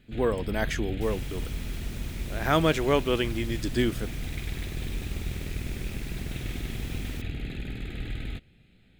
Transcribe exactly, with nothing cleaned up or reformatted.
world, an actual world building. How much world building do you need to do for